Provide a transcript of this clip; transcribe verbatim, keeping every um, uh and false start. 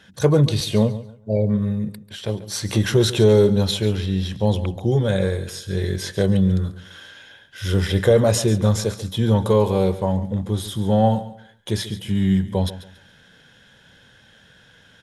Très bonne question. Euh, je t'avoue, c'est quelque chose que, bien sûr, j'y j'y pense beaucoup, mais c'est c'est quand même une. je- J'ai quand même assez d'incertitudes encore. euh, Enfin, on me pose souvent, qu'est-ce que tu penses?